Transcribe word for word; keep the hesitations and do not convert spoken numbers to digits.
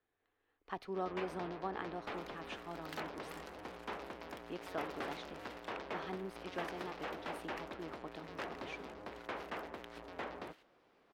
پتو را روی زانوان انداخت و کفش‌ها را می‌بوسد. یک سال گذشته و هنوز اجازه نداده کسی پتوی خودم رو بشوید.